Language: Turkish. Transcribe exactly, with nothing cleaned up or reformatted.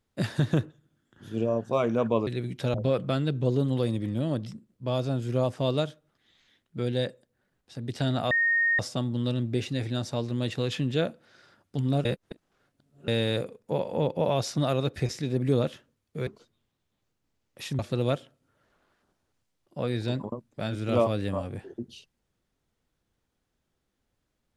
Zürafa ile balık. Öyle bir taraf. Ba- ben de balığın olayını bilmiyorum ama di- bazen zürafalar böyle, mesela bir tane as- aslan bunların beşine falan saldırmaya çalışınca bunlar e, e, o, o, o aslanı arada pestil edebiliyorlar. Öyle şimdi lafları var. O O yüzden zaman ben zürafa diyeceğim zürafa abi. dedik.